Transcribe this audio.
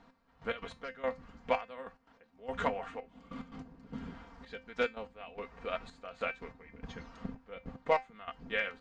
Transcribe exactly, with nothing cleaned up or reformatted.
but it was bigger, badder, and more colourful. Except they didn't have that look, but that's, that's actually quite bitching. But apart from that, yeah, it was